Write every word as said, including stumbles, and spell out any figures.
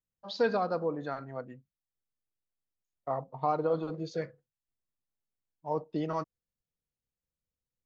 सबसे ज्यादा बोली जाने वाली। आप हार जाओ जल्दी से। और तीन